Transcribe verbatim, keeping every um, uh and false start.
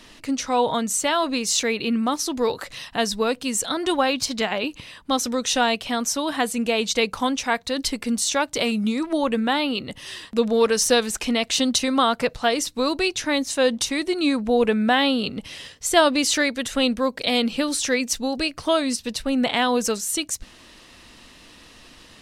Control on Sowerby Street in Muswellbrook as work is underway today. Muswellbrook Shire Council has engaged a contractor to construct a new water main. The water service connection to Marketplace will be transferred to the new water main. Sowerby Street between Brook and Hill Streets will be closed between the hours of six